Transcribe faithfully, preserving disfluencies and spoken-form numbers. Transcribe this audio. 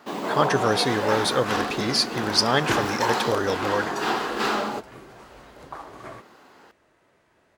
Controversy arose over the piece. He resigned from the editorial board.